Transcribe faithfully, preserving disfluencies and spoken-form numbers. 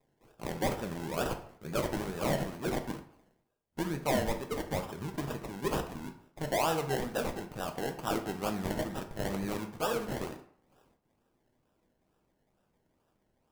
Han var inte noe, men da kunne vi ha en løsning. Polisen var til oppvarsel, hun kunne ikke løsning. På alle våre løsningsknaper og kalle på brannene og på en gjøre brannene.